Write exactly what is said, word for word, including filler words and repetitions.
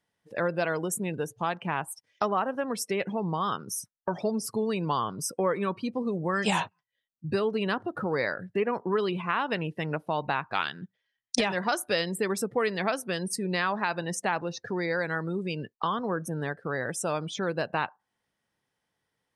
or that are listening to this podcast, a lot of them were stay-at-home moms or homeschooling moms, or, you know, people who weren't yeah. building up a career. They don't really have anything to fall back on. Yeah. And their husbands, they were supporting their husbands who now have an established career and are moving onwards in their career. So I'm sure that that